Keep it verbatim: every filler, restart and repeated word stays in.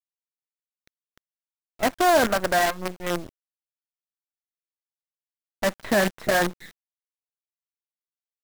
ऐसा लग रहा है मुझे। अच्छा अच्छा।